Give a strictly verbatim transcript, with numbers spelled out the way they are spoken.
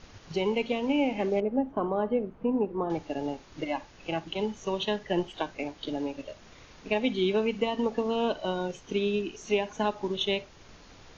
Gender කියන්නේ හැම වෙලෙම සමාජය විසින් නිර්මාණය කරන දෙයක්. ඒ කියන්නේ අපි කියන්නේ සෝෂල් කන්ස්ට්‍රක්ට් එකක් කියලා මේකට. ඒ කියන්නේ අපි ජීව විද්‍යාත්මකව ස්ත්‍රී ස්ත්‍රියක් සහ පුරුෂයෙක්